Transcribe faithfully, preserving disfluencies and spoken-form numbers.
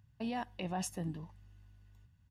gaia ebazten du.